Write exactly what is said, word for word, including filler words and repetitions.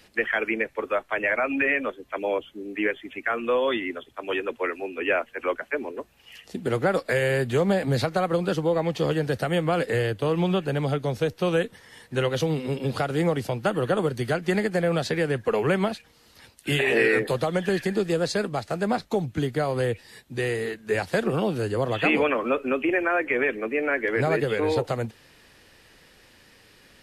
de jardines por toda España grande, nos estamos diversificando y nos estamos yendo por el mundo ya a hacer lo que hacemos, ¿no? Sí, pero claro, eh, yo me, me salta la pregunta, supongo que a muchos oyentes también, ¿vale? Eh, todo el mundo tenemos el concepto de, de lo que es un, un jardín horizontal, pero claro, vertical tiene que tener una serie de problemas y eh, totalmente distintos, y debe ser bastante más complicado de, de, de hacerlo, ¿no? De llevarlo a cabo. Sí, bueno, no, no tiene nada que ver, no tiene nada que ver. Nada de que hecho, ver, exactamente.